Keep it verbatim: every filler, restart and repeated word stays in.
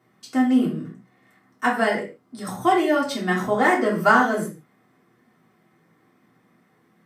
משתנים. אבל יכול להיות שמאחורי הדבר הזה